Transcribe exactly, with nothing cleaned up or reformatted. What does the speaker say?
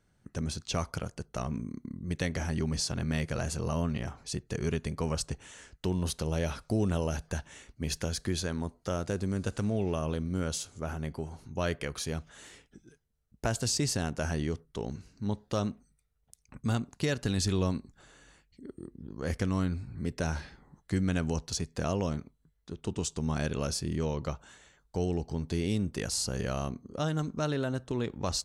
tämmöiset chakrat, että on, mitenköhän jumissa ne meikäläisellä on, ja sitten yritin kovasti tunnustella ja kuunnella, että mistä olisi kyse, mutta täytyy myöntää, että mulla oli myös vähän niin kuin vaikeuksia päästä sisään tähän juttuun, mutta mä kiertelin silloin ehkä noin mitä kymmenen vuotta sitten aloin tutustumaan erilaisiin jooga koulukuntiin Intiassa, ja aina välillä ne tuli